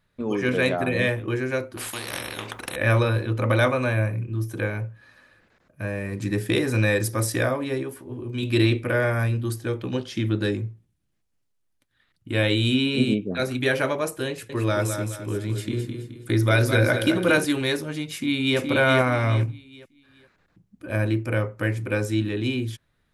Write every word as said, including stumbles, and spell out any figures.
Hoje eu Indústria já já, entrei, né? é, hoje eu já fui, é, ela, eu trabalhava na indústria é, de defesa, né, aeroespacial, e aí eu, fu- eu migrei para a indústria automotiva daí. E aí, Sim, assim, viajava bastante por lá, assim, tipo, a gente fez vários, aqui no Brasil mesmo, a gente ia para ali para perto de Brasília ali,